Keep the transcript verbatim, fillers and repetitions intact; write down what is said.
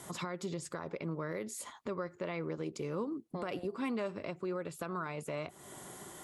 It's hard to describe it in words, the work that I really do. But you kind of, if we were to summarize it,